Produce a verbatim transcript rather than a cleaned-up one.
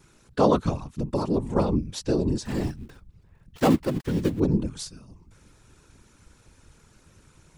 Dolokhov, the bottle of rum still in his hand, dumped them through the windowsill.